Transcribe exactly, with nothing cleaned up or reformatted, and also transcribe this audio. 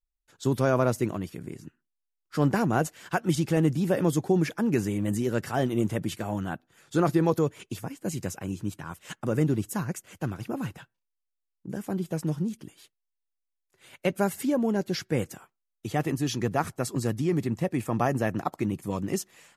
So teuer war das Ding auch nicht gewesen. Schon damals hat mich die kleine Diva immer so komisch angesehen, wenn sie ihre Krallen in den Teppich gehauen hat. So nach dem Motto, ich weiß, dass ich das eigentlich nicht darf, aber wenn du nichts sagst, dann mache ich mal weiter. Da fand ich das noch niedlich. Etwa vier Monate später, ich hatte inzwischen gedacht, dass unser Deal mit dem Teppich von beiden Seiten abgenickt worden ist,